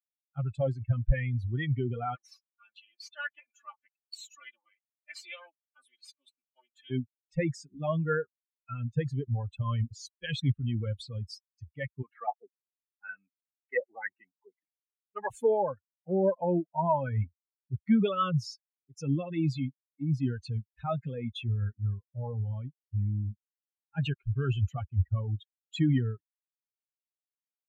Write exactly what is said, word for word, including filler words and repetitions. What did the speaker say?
advertising campaigns within Google Ads, and you start getting traffic straight away. S E O, as we discussed in point two, takes longer and takes a bit more time, especially for new websites, to get good traffic and get ranking quickly. Number four, R O I. With Google Ads, it's a lot easy, easier to calculate your, your R O I. You add your conversion tracking code to your